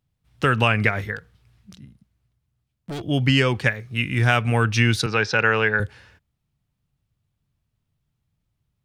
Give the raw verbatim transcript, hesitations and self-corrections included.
third line guy here. We'll, we'll be okay. You, you have more juice, as I said earlier.